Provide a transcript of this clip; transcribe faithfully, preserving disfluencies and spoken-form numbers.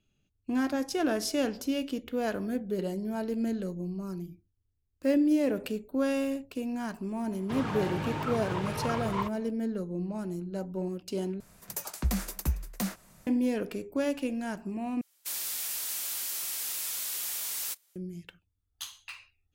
Ngat acel acel tye ki twero me bedo anywali me lobo moni. Pe myero kikwer ki ngat moni me bedo ki twero macalo anywali me lobo moni labongo tyen. Myero kikwer ki ngat mo